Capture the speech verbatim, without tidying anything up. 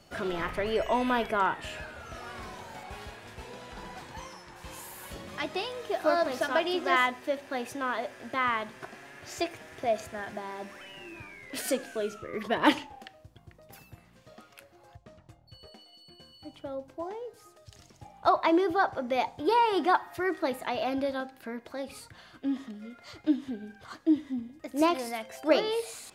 coming after you. Oh my gosh. I think um, somebody not bad. Fifth place not bad. Sixth place not bad. Sixth place very bad. twelve points. Oh, I move up a bit. Yay, got third place. I ended up third place. Mm-hmm. Mm-hmm. Mm-hmm. Next, next race. Place.